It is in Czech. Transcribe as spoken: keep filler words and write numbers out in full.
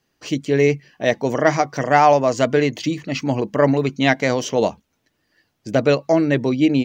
chytili a jako vraha králova zabili dřív, než mohl promluvit nějakého slova. Zda byl on nebo jiný